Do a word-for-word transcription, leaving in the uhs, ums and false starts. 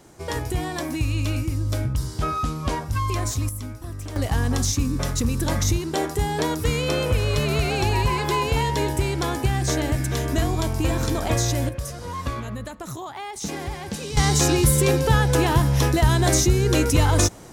בתל אביב יש לי סימפתיה לאנשים שמתרגשים בתל אביב. היא בלתי מרגשת, מאור הטיח נואשת, נדנדת אך רועשת. יש לי סימפתיה לאנשים מתייאשים